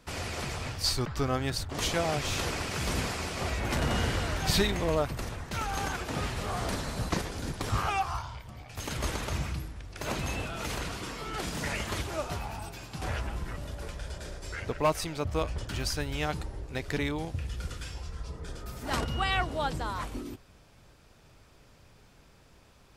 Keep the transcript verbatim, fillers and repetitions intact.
Co to na mě zkoušáš? Ty vole. Doplácím za to, že se nijak nekryju.